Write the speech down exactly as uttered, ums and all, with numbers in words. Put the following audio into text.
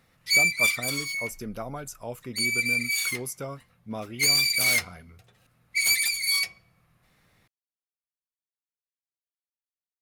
Stammt wahrscheinlich aus dem damals aufgegebenen Kloster Maria Dalheim.